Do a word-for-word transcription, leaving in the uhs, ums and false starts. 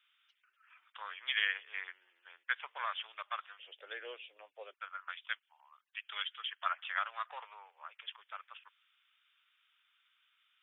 Pois, mire, eh, empezo pola segunda parte. Os hosteleiros non poden perder máis tempo. Dito isto, se para chegar a un acordo hai que escoitar todas as